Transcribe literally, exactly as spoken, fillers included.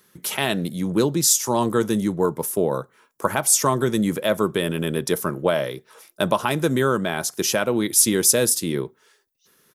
you can, you will be stronger than you were before, perhaps stronger than you've ever been and in a different way. And behind the mirror mask, the Shadow Seer says to you,